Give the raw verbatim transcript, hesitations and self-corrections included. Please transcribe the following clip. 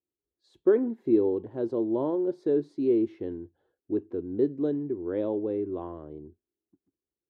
Springfield has a long association with the Midland Railway line.